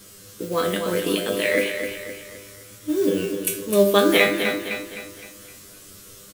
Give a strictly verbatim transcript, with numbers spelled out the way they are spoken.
one or the other. Hmm, a little fun there.